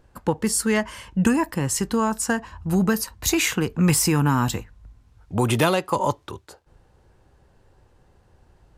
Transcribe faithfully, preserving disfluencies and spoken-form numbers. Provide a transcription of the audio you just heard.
Popisuje, do jaké situace vůbec přišli misionáři. Buď daleko odtud.